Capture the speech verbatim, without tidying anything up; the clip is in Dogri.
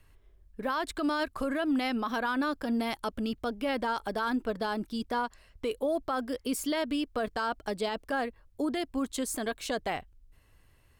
राजकमार खुर्रम ने महाराणा कन्नै अपनी पग्गै दा अदान प्रदान कीता ते ओह् पग्ग इसलै बी प्रताप अजैबघर, उदयपुर च संरक्षत ऐ।